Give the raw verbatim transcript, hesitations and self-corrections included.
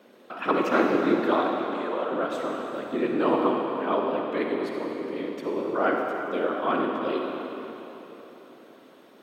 How many times have you gotten a meal at a restaurant? Like, you didn't know how, how like big it was going to be until it arrived there on your plate.